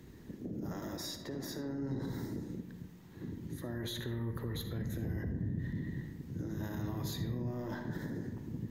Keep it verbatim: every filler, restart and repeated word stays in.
Uh, Stinson, Firesco, of course, back there. And then Osceola.